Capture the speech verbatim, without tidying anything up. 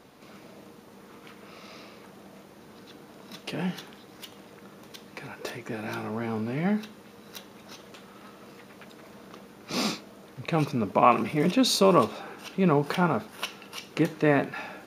Okay. Gonna take that out around there. And come from the bottom here, just sort of, you know, kind of get that